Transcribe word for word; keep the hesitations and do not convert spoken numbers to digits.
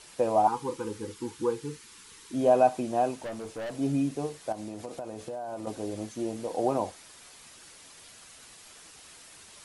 te va a fortalecer tus huesos y a la final, cuando seas viejito, también fortalece a lo que viene siendo, o bueno,